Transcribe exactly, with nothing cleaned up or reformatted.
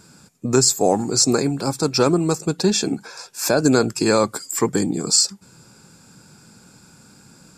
This form is named after German mathematician Ferdinand Georg Frobenius.